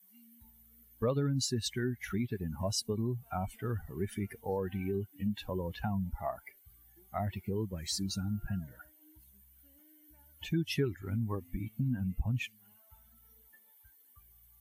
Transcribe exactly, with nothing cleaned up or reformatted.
Brother and sister treated in hospital after horrific ordeal in Tullow Town Park. Article by Suzanne Pender. Two children were beaten and punched